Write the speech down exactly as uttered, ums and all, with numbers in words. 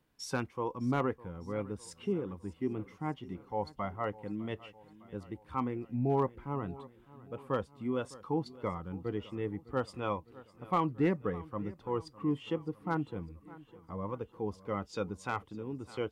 Central America, where the scale of the human tragedy caused by Hurricane Mitch is becoming more apparent. But first, U S Coast Guard and British Navy personnel have found debris from the tourist cruise ship the Phantom. However, the Coast Guard said this afternoon the search